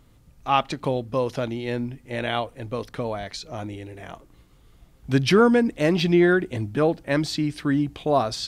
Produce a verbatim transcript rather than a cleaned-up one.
optical both on the in and out, and both coax on the in and out. The German engineered and built M C three Plus